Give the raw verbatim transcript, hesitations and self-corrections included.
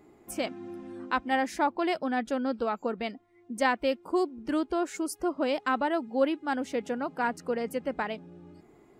আপনারা সকলে ওনার জন্য দোয়া করবেন যাতে খুব দ্রুত সুস্থ হয়ে আবারও গরিব মানুষের জন্য কাজ করে যেতে পারে।